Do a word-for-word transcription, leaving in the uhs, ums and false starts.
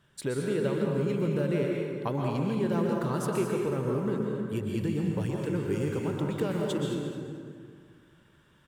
சில இருந்து ஏதாவது மெயில் வந்தாலே அவங்க இன்னும் ஏதாவது காசு கேட்க போறாங்களோன்னு என் இதயம் பயத்துல வேகமா துடிக்க ஆரம்பிச்சிருது.